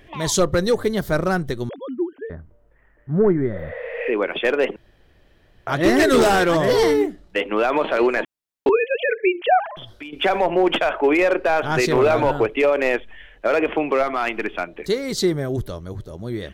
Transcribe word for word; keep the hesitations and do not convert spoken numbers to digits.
Me sorprendió Eugenia Ferrante como... Muy bien. Sí, bueno, ayer des... ¿A quién desnudaron? ¿Eh? Desnudamos algunas... Pinchamos muchas cubiertas, ah, desnudamos sí, cuestiones. La verdad que fue un programa interesante. Sí, sí, me gustó, me gustó, muy bien.